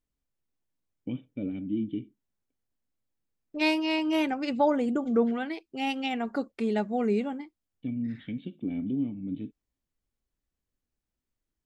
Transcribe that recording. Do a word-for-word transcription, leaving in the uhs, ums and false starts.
Ủa, là làm gì chị? Nghe nghe nghe nó bị vô lý đùng đùng luôn ấy, nghe nghe nó cực kỳ là vô lý luôn ấy. Trong sản xuất làm đúng không? Mình sẽ